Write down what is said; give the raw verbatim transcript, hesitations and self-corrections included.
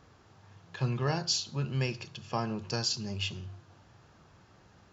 Congrats would make the final destination.